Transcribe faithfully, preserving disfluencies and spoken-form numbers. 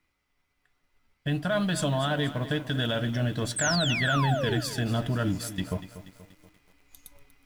Entrambe sono aree protette della regione toscana di grande interesse naturalistico.